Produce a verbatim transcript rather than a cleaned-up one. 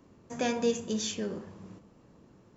understand this issue